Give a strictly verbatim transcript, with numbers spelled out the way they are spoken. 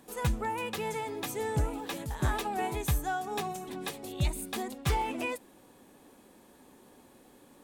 To break it in two, I'm already sold. Yesterday is